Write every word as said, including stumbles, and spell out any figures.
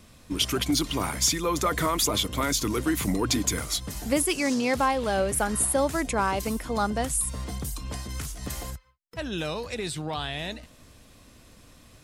Restrictions apply. See Lowe's.com slash appliance delivery for more details. Visit your nearby Lowe's on Silver Drive in Columbus. Hello, it is Ryan.